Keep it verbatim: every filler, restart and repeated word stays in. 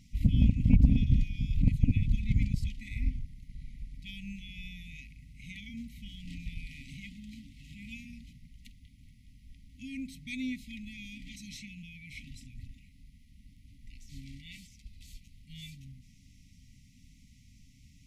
Und Benny von der Wasserskianlage Schlossland. Das ist nice. Ähm